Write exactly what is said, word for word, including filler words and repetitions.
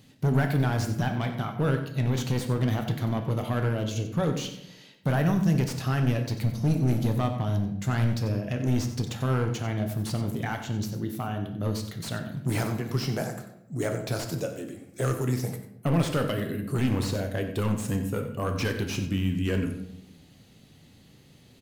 but recognize that that might not work, in which case we're going to have to come up with a harder edged approach. But I don't think it's time yet to completely give up on trying to at least deter China from some of the actions that we find most concerning. We haven't been pushing back. We haven't tested that maybe. Eric, what do you think? I want to start by agreeing with Zach. I don't think that our objective should be the end of